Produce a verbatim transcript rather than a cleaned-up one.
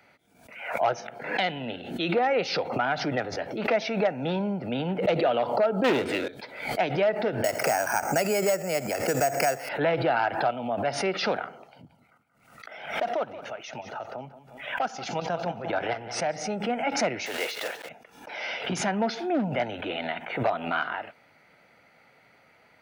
Az emmi ige és sok más úgynevezett ikes ige mind-mind egy alakkal bővült. Egyel többet kell hát megjegyezni, egyel többet kell legyártanom a beszéd során. De fordítva is mondhatom. Azt is mondhatom, hogy a rendszer szintjén egyszerűsödés történt. Hiszen most minden igének van már